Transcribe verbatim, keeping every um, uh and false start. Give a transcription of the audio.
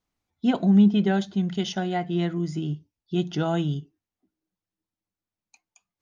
یه امیدی داشتیم که شاید یه روزی، یه جایی